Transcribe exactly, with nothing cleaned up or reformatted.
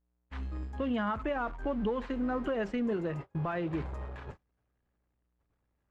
तो यहाँ पे आपको दो सिग्नल तो ऐसे ही मिल गए बाय के।